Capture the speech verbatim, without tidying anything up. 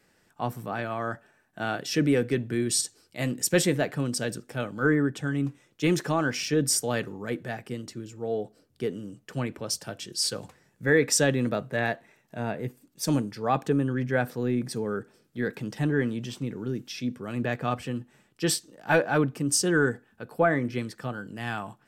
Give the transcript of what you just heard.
off of I R. Uh, should be a good boost. And especially if that coincides with Kyler Murray returning, James Conner should slide right back into his role, getting twenty plus touches. So very exciting about that. Uh, if someone dropped him in redraft leagues, or you're a contender and you just need a really cheap running back option, just I, I would consider acquiring James Conner now